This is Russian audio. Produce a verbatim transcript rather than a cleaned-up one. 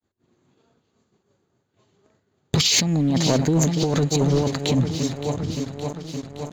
почему нет воды в городе воткин?